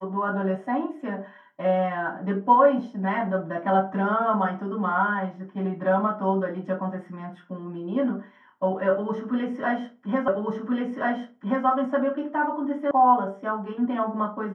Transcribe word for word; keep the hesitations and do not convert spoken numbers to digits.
do adolescência, é, depois, né, da, daquela trama e tudo mais, daquele drama todo ali de acontecimentos com o menino, os policiais, os policiais resolvem saber o que estava acontecendo na escola, se alguém tem alguma coisa